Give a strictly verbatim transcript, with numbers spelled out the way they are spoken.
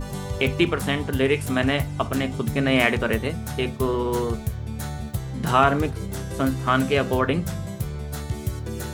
अस्सी percent lyrics मैंने अपने खुद के नए ऐड करे थे, एक धार्मिक संस्थान के अकॉर्डिंग